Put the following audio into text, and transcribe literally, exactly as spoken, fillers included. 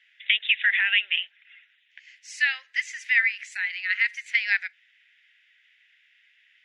Thank you for having me. So, this is very exciting. I have to tell you, I have a